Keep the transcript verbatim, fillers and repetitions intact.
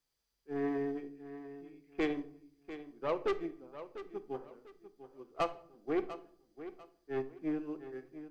uh, came, came without a visa, without a passport, was asked to wait, wait, uh, till, uh, till